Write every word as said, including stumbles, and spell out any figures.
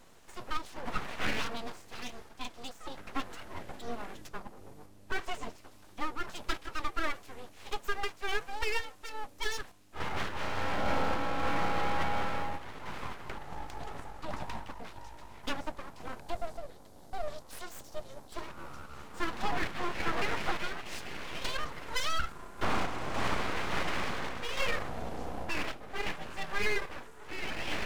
Supposing that I am in a silent, deadly secret. Beautiful. What is it? You're wanted back to the laboratory. It's a matter of life and death. It's eight o'clock at night. I was about to have everything. You made sensitive and child. So I came out and come out for that. You will! You! It's a real